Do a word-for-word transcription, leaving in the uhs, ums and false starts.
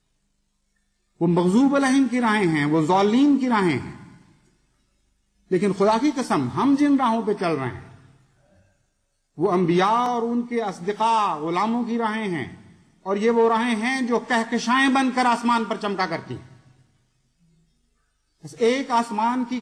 वो मग़ज़ूब अलैहिम की राहें हैं, वो ज़ालिमीन की राहें हैं। लेकिन खुदा की कसम, हम जिन राहों पे चल रहे हैं वो अंबिया और उनके अस्दिक़ा गुलामों की राहें हैं, और ये वो राहें हैं जो कहकशाएं बनकर आसमान पर चमका करती हैं। बस एक आसमान की